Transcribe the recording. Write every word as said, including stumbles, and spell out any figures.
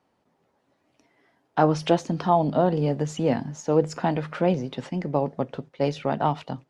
I was just in town earlier this year, so it's kind of crazy to think about what took place right after.